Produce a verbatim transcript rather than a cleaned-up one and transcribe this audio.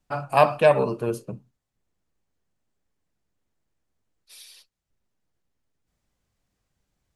आ, आप क्या बोलते हो इसको?